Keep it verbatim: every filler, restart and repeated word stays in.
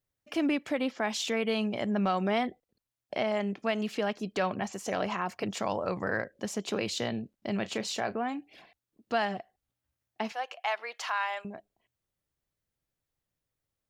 It can be pretty frustrating in the moment and when you feel like you don't necessarily have control over the situation in which you're struggling. But I feel like every time